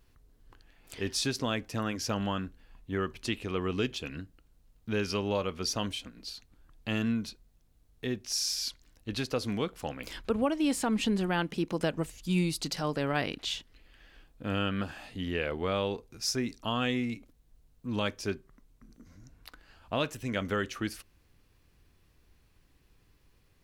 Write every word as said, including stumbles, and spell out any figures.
It's just like telling someone you're a particular religion. There's a lot of assumptions, and it's it just doesn't work for me. But what are the assumptions around people that refuse to tell their age? Um, yeah, well, see, I like to I like to think I'm very truthful.